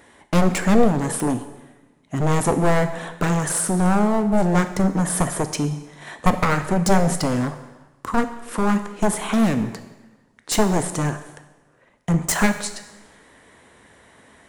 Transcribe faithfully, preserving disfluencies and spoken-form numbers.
and tremulously, and as it were by a slow, reluctant necessity, that Arthur Dimmesdale put forth his hand, chill as death, and touched